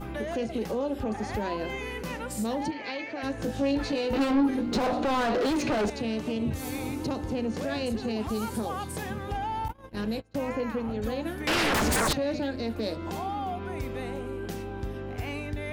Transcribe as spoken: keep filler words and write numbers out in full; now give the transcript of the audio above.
successfully all across Australia. Multi-A-Class Supreme Champion, Top five East Coast Champion, Top ten Australian Champion Colt. Our next horse entering the arena is Cherto F F.